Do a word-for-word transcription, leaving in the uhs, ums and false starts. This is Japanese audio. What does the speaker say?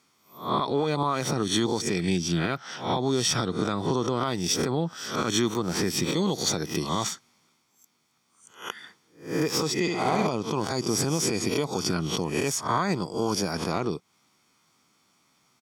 大山愛さるじゅうごせい名人や羽生善治九段ほどではないにしても、十分な成績を残されています。で、そして、ライバルとのタイトル戦の成績はこちらの通りです。前の王者である